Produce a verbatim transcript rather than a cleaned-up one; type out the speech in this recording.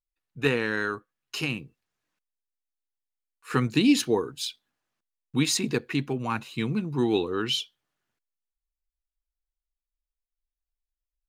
their king. From these words, we see that people want human rulers